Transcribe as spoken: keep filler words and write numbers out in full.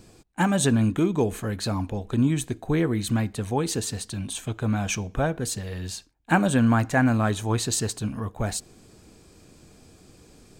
Amazon and Google, for example, can use the queries made to voice assistants for commercial purposes. Amazon might analyze voice assistant requests